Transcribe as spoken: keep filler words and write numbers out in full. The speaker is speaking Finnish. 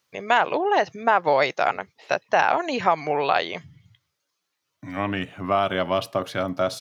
niin mä luulen, että mä voitan. Tää on ihan mun laji. No niin, vääriä vastauksia on tässä